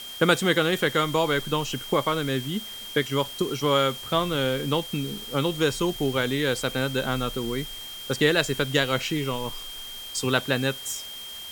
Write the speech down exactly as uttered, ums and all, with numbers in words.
Là, Matthew McConaughey fait comme, bon, ben écoute, donc, je sais plus quoi faire de ma vie. Fait que je vais, retou- je vais prendre euh, une autre, une, un autre vaisseau pour aller euh, sur la planète de Anne Hathaway. Parce qu'elle, elle, elle s'est fait garrocher, genre, sur la planète